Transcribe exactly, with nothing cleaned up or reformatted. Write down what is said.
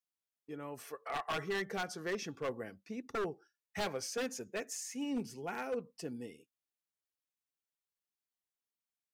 you know, for our, our hearing conservation program. People have a sense that that seems loud to me.